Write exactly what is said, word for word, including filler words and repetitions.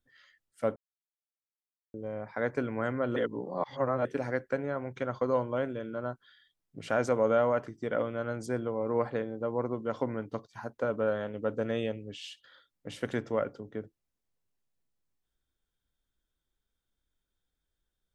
فالحاجات المهمة اللي ببقى حر في الحاجات التانية ممكن اخدها اونلاين، لان انا مش عايز ابقى اضيع وقت كتير اوي ان انا انزل واروح، لان ده برضو بياخد من طاقتي حتى ب... يعني بدنيا، مش مش فكرة وقت وكده.